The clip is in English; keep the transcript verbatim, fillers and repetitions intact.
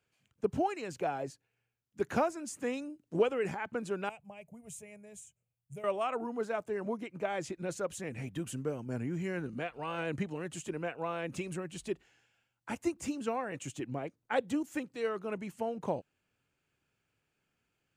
The point is, guys, the Cousins thing, whether it happens or not, Mike, we were saying this. There are a lot of rumors out there, and we're getting guys hitting us up saying, hey, Dukes and Bell, man, are you hearing that Matt Ryan, people are interested in Matt Ryan, teams are interested? I think teams are interested, Mike. I do think there are going to be phone calls.